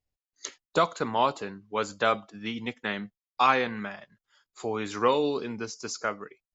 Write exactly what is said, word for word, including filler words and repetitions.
Doctor Martin was dubbed the nickname "Iron Man" for his role in this discovery.